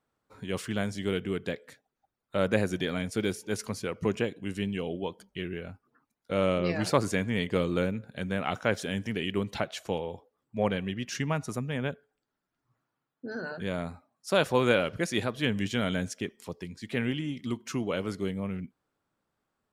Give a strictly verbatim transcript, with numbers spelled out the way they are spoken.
you're freelance, you got to do a deck. Uh, that has a deadline. So that's, that's considered a project within your work area. Uh, yeah. Resource is anything that you got to learn. And then archives is anything that you don't touch for more than maybe three months or something like that. Uh-huh. Yeah. So I follow that up because it helps you envision a landscape for things. You can really look through whatever's going on in,